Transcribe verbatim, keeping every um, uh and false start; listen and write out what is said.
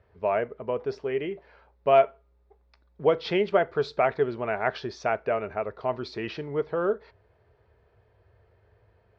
vibe about this lady. But what changed my perspective is when I actually sat down and had a conversation with her.